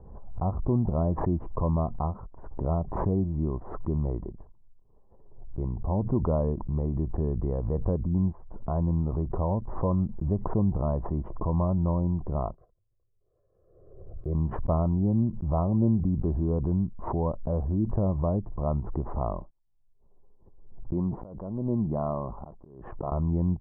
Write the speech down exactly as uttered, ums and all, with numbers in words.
achtunddreißig Komma acht Grad Celsius gemeldet. In Portugal meldete der Wetterdienst einen Rekord von sechsunddreißig Komma neun Grad. In Spanien warnen die Behörden vor erhöhter Waldbrandgefahr. Im vergangenen Jahr hatte Spanien